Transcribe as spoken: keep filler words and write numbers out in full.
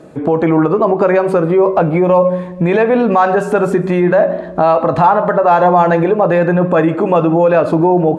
റിപ്പോർട്ടിലുള്ളത്. നമുക്കറിയാം Sergio Aguero നിലവിൽ Manchester സിറ്റിയുടെ പ്രധാനപ്പെട്ട താരമാണെങ്കിലും അദ്ദേഹത്തിന് പരിക്കും അതുപോലെ അസുഖവും